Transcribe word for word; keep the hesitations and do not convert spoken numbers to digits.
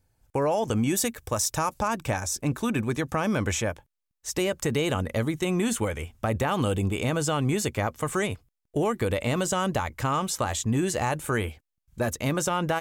For all the music plus top podcasts included with your Prime membership. Stay up to date on everything newsworthy by downloading the Amazon Music app for free or go to amazon.com slash news ad free. That's amazon.